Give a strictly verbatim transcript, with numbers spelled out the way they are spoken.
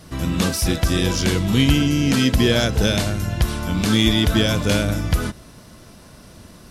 Но все те же мы, ребята, мы, ребята.